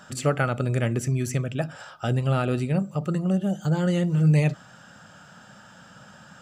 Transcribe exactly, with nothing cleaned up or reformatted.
സ്ലോട്ടാണ്. അപ്പോൾ നിങ്ങൾക്ക് രണ്ട് സിം യൂസ് ചെയ്യാൻ പറ്റില്ല, അത് നിങ്ങൾ ആലോചിക്കണം. അപ്പോൾ നിങ്ങളൊരു അതാണ് ഞാൻ നേരത്തെ